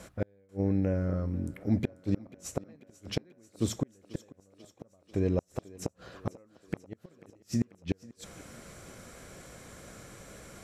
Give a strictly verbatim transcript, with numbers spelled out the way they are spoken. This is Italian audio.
eh, un, um, un piatto di pasta, c'è questo squillo della stanza, si dirige